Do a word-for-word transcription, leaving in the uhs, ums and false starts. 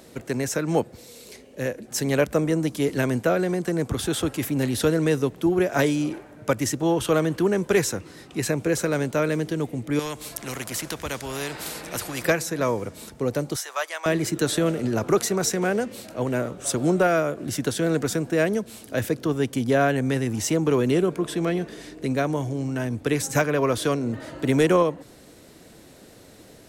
pertenece al M O B. Eh, señalar también de que lamentablemente en el proceso que finalizó en el mes de octubre hay participó solamente una empresa y esa empresa lamentablemente no cumplió los requisitos para poder adjudicarse la obra. Por lo tanto, se va a llamar a licitación en la próxima semana, a una segunda licitación en el presente año, a efectos de que ya en el mes de diciembre o enero del próximo año tengamos una empresa, se haga la evaluación primero